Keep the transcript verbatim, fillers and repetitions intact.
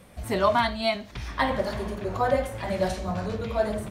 זה לא מעניין. אני פתחתי תיק בקודקס, אני הגשתי מועמדות בקודקס.